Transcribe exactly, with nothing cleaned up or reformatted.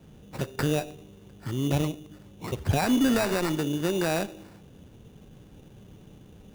చక్కగా అందరం ఒక ఫ్యామిలీ లాగానండి. నిజంగా